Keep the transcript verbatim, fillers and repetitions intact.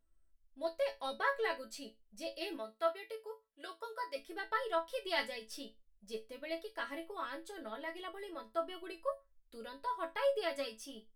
ମୋତେ ଅବାକ୍ ଲାଗୁଛି ଯେ ଏ ମନ୍ତବ୍ୟଟିକୁ ଲୋକଙ୍କ ଦେଖିବା ପାଇଁ ରଖି ଦିଆଯାଇଛି, ଯେତେବେଳେ କି କାହାରିକୁ ଆଞ୍ଚ ନ ଲାଗିଲା ଭଳି ମନ୍ତବ୍ୟଗୁଡ଼ିକୁ ତୁରନ୍ତ ହଟାଇ ଦିଆଯାଇଛି।